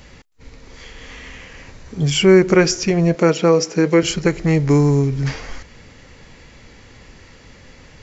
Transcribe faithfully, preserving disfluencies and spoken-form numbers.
Джой, прости меня, пожалуйста, я больше так не буду.